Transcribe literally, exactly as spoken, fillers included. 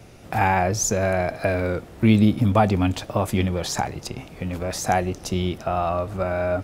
as a, a really embodiment of universality, universality of uh,